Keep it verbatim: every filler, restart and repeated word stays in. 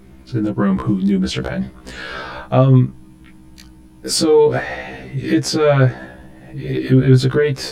in the room who knew Mister Penn. Um, so it's uh, it, it was a great